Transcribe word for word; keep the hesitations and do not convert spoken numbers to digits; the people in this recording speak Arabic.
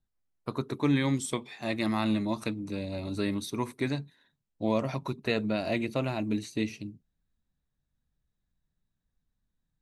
فكنت كل يوم الصبح اجي يا معلم واخد آه، زي مصروف كده، واروح الكتاب بقى اجي طالع على البلاي ستيشن.